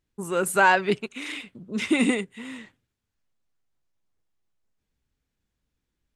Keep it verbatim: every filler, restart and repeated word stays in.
sabe?